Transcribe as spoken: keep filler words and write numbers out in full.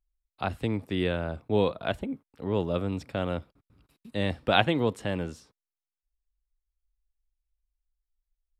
I think the uh, well, I think Rule eleven's kind of, eh, but I think Rule ten is.